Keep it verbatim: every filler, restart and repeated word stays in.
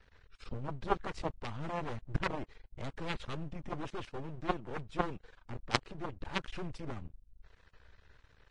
সমুদ্রের কাছে পাহাড়ের একধারে একলা শান্তিতে বসে সমুদ্রের গর্জন আর পাখিদের ডাক শুনছিলাম।